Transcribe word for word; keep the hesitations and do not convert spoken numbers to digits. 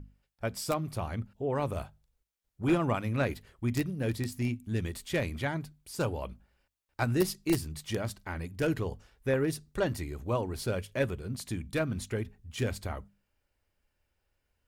At some time or other. We are running late. We didn't notice the limit change, and so on. And this isn't just anecdotal. There is plenty of well-researched evidence to demonstrate just how